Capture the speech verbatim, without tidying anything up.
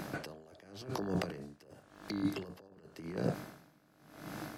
Tant la casa com aparenta, i la pobra tia...